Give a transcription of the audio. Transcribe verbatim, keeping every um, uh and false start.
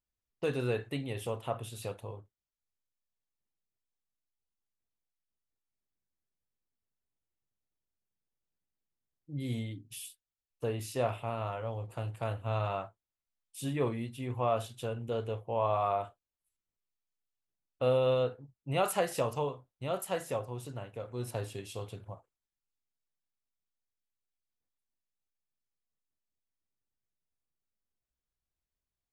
对对对，丁也说他不是小偷。你等一下哈，让我看看哈。只有一句话是真的的话，呃，你要猜小偷，你要猜小偷是哪一个，不是猜谁说真话。